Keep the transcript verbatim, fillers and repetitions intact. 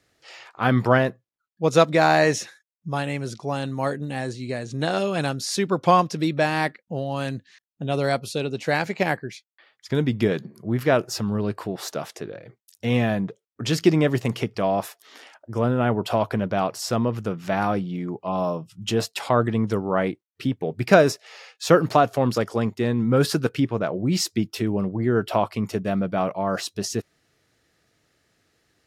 I'm Brent. What's up, guys? My name is Glenn Martin, as you guys know, and I'm super pumped to be back on another episode of the Traffic Hackers. It's going to be good. We've got some really cool stuff today, and we're just getting everything kicked off. Glenn and I were talking about some of the value of just targeting the right people, because certain platforms like LinkedIn, most of the people that we speak to when we're talking to them about our specific